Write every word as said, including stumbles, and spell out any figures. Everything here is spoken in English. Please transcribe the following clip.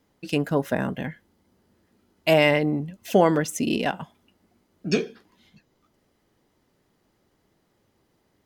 co-founder and former C E O. Do-